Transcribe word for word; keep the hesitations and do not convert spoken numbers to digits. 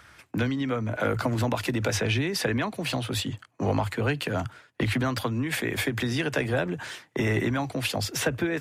d'un minimum. Euh, quand vous embarquez des passagers, ça les met en confiance aussi. Vous remarquerez que les Cubains de retenue fait, fait plaisir, est agréable et, et met en confiance. Ça peut être